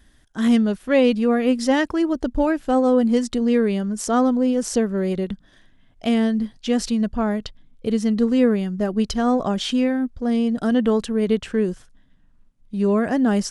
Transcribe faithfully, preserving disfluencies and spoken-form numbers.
I am afraid you are exactly what the poor fellow in his delirium solemnly asseverated. And, jesting apart, it is in delirium that we tell our sheer, plain, unadulterated truth. You're a nice